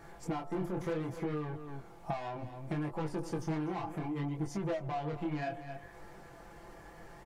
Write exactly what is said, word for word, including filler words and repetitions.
It's not infiltrating through, um, and of course it's, it's running off. And, and you can see that by looking at